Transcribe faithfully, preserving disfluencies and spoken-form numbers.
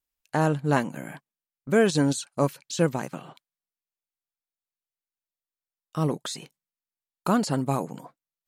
Al Langer. Versions of Survival. Aluksi. Kansanvaunu.